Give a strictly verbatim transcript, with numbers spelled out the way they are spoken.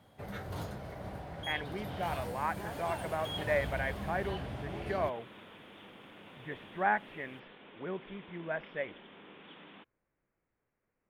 And we've got a lot to talk about today, but I've titled the show, Distractions Will Keep You Less Safe.